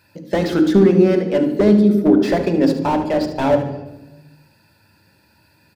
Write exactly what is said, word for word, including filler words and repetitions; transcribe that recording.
Thanks for tuning in, and thank you for checking this podcast out.